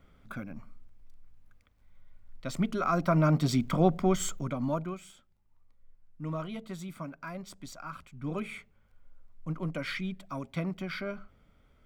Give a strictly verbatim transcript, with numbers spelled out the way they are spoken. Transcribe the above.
können. Das Mittelalter nannte sie Tropus oder Modus, nummerierte sie von eins bis acht durch und unterschied authentische